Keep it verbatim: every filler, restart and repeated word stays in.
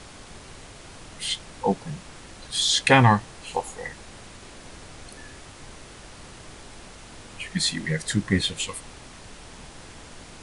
open the scanner software. As you can see, we have two pieces of software.